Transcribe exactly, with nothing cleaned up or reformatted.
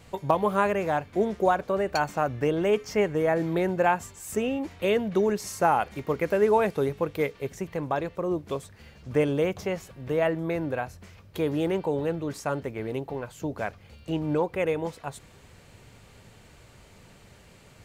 Vamos a agregar un cuarto de taza de leche de almendras sin endulzar. ¿Y por qué te digo esto? Y es porque existen varios productos de leches de almendras que vienen con un endulzante, que vienen con azúcar, y no queremos azúcar.